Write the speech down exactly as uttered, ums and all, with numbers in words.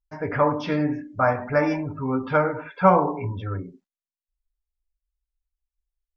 the coaches by playing through a turf toe injury.